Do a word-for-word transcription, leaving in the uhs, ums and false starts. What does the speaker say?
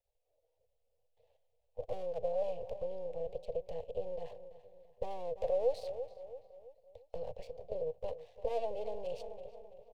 Oh, nggak boleh, pokoknya nggak boleh diceritain dah. Nah terus uh, apa sih tadi lupa. Nah yang di Indonesia